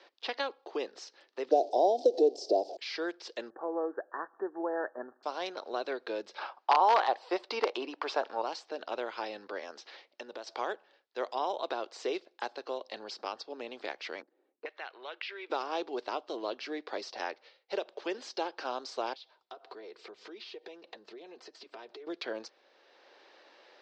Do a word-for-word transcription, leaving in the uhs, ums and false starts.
Check out Quince. They've got all the good stuff, shirts and polos, activewear, and fine leather goods, all at fifty to eighty percent less than other high-end brands. And the best part? They're all about safe, ethical, and responsible manufacturing. Get that luxury vibe without the luxury price tag. Hit up quince.com slash upgrade for free shipping and three sixty-five day returns.